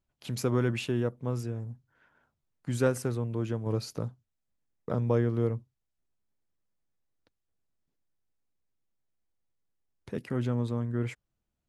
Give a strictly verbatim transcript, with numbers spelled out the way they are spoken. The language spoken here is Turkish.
Kimse böyle bir şey yapmaz yani. Güzel sezondu hocam orası da. Ben bayılıyorum. Peki hocam, o zaman görüşürüz.